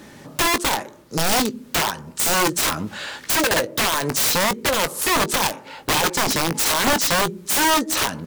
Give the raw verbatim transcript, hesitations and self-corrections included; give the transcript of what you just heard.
都在以短资长，借短期的负债来进行长期资产